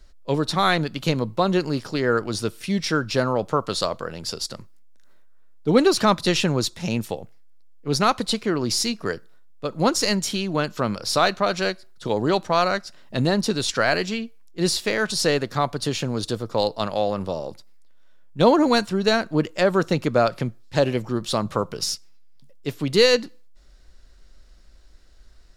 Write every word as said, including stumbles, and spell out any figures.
Over time, it became abundantly clear it was the future general-purpose operating system. The Windows competition was painful. It was not particularly secret, but once N T went from a side project to a real product and then to the strategy, it is fair to say the competition was difficult on all involved. No one who went through that would ever think about competitive groups on purpose. If we did,